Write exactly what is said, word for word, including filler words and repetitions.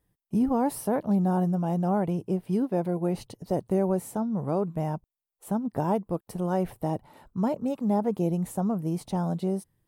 You are certainly not in the minority if you've ever wished that there was some roadmap, some guidebook to life that might make navigating some of these challenges